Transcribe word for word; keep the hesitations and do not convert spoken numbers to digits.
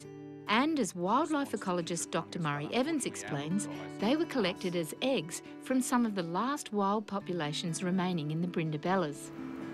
And as wildlife ecologist Doctor Murray Evans explains, they were collected as eggs from some of the last wild populations remaining in the Brindabellas.